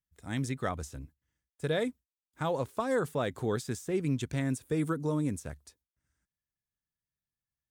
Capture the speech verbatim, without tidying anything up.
I'm Zeke Robison. Today, how a firefly course is saving Japan's favorite glowing insect.